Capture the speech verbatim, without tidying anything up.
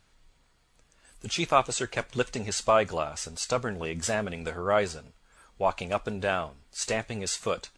The chief officer kept lifting his spy glass and stubbornly examining the horizon, walking up and down, stamping his foot,